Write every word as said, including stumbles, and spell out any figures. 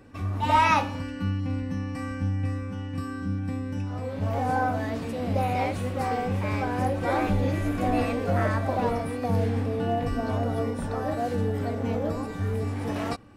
Dad.